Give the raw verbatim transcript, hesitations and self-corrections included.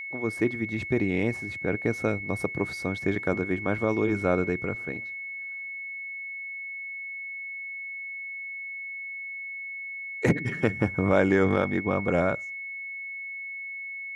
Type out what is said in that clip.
com você, dividir experiências. Espero que essa nossa profissão esteja cada vez mais valorizada daí pra frente. Valeu, meu amigo. Um abraço.